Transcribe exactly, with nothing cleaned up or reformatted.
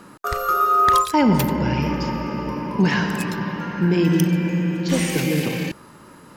I won't bite. Well, maybe just a little.